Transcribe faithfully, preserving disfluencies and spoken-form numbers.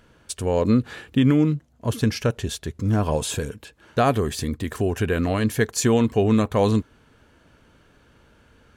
worden, die nun aus den Statistiken herausfällt. Dadurch sinkt die Quote der Neuinfektion pro hunderttausend